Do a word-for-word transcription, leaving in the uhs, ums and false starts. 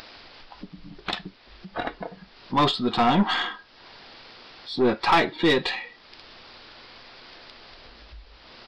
most of the time. So that tight fit